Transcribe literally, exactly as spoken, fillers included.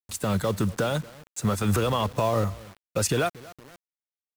qui était encore tout le temps, ça m'a fait vraiment peur. Parce que là,